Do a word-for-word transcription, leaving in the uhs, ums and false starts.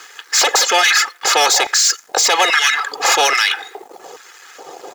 six five four six seven one four nine.